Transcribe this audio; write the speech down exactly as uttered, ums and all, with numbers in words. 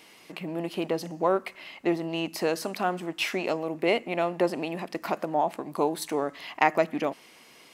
communicate doesn't work, there's a need to sometimes retreat a little bit. You know, doesn't mean you have to cut them off or ghost or act like you don't